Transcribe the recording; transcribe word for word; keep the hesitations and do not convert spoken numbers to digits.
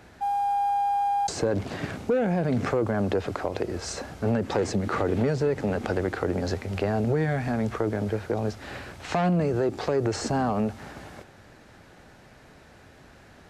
Said, we're having program difficulties. Then they played some recorded music, and they played the recorded music again. We're having program difficulties. Finally, they played the sound